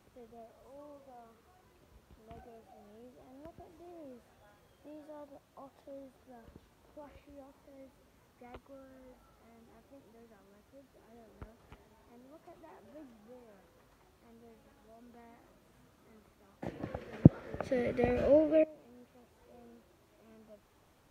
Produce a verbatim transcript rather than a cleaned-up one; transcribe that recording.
So they're all the Lego thingies, and look at these. These are the otters, the plushy otters, jaguars, and I think those are leopards, I don't know. And look at that big bear, and there's wombats and stuff. So they're all very interesting, and the